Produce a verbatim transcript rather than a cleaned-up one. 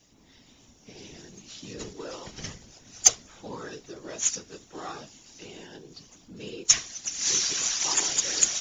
And you will pour the rest of the broth and meat into the colander.